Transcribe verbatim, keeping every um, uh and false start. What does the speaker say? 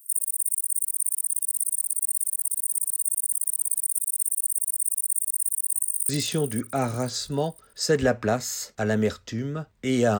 La position du harassement cède la place à l'amertume et à